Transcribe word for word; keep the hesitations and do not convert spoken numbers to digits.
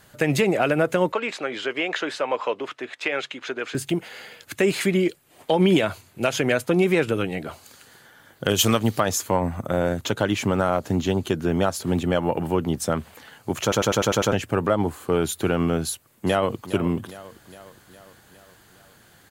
ten dzień, ale na tę okoliczność, że większość samochodów, tych ciężkich przede wszystkim, w tej chwili omija nasze miasto, nie wjeżdża do niego. Szanowni Państwo, czekaliśmy na ten dzień, kiedy miasto będzie miało obwodnicę. Wówczas część problemów, z którym miał, którym